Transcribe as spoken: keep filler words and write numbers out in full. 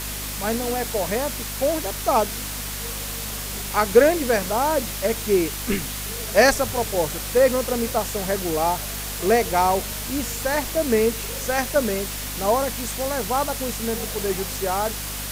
mas não é correto com os deputados. A grande verdade é que essa proposta teve uma tramitação regular, legal, e certamente, certamente, na hora que isso for levado a conhecimento do Poder Judiciário,